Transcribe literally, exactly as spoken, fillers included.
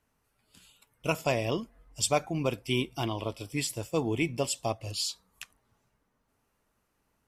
Rafael es va convertir en el retratista favorit dels papes.